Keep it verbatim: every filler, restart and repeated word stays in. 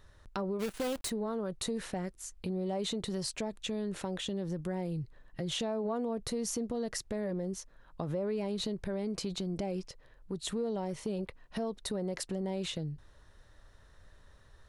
I will refer to one or two facts in relation to the structure and function of the brain, and show one or two simple experiments of very ancient parentage and date, which will, I think, help to an explanation.